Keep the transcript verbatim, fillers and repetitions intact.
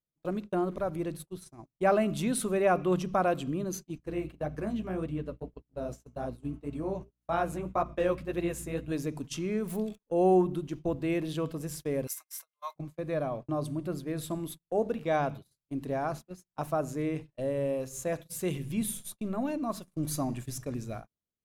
tramitando para vir a discussão. E, além disso, o vereador de Pará de Minas, e creio que da grande maioria da, das cidades do interior, fazem o papel que deveria ser do executivo ou do, de poderes de outras esferas, tanto estadual como federal. Nós, muitas vezes, somos obrigados, entre aspas, a fazer é, certos serviços que não é nossa função de fiscalizar.